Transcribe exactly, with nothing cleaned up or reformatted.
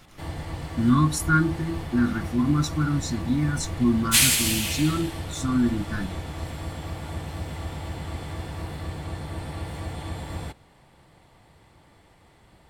No obstante, las reformas fueron seguidas con más atención solo en Italia.